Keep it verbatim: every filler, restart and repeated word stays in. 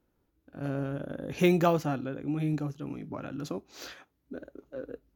ሄንጋውት አለ ደግሞ ሄንጋውት ደግሞ ይባላል ሰው